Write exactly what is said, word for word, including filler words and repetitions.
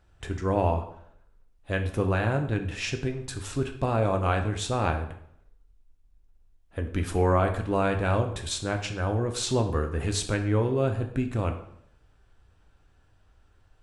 to draw, and the land and shipping to flit by on either side. And before I could lie down to snatch an hour of slumber, the Hispaniola had begun.